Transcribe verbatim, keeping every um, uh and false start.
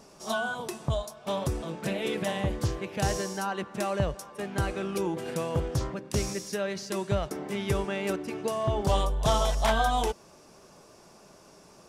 Oh oh oh oh baby， 你还在哪里漂流，在哪个路口？我听的这一首歌，你有没有听过我？哦哦。